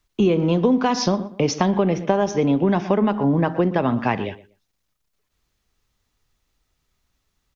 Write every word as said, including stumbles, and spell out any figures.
Y en ningún caso están conectadas de ninguna forma con una cuenta bancaria.